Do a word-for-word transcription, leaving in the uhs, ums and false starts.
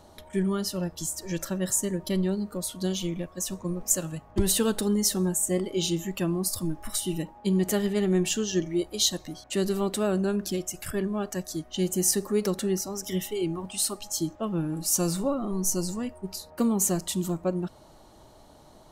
Plus loin sur la piste, je traversais le canyon quand soudain j'ai eu l'impression qu'on m'observait. Je me suis retournée sur ma selle et j'ai vu qu'un monstre me poursuivait. Il m'est arrivé la même chose, je lui ai échappé. Tu as devant toi un homme qui a été cruellement attaqué. J'ai été secouée dans tous les sens, griffée et mordue sans pitié. Oh bah, ça se voit, hein, ça se voit, écoute. Comment ça, tu ne vois pas de marque?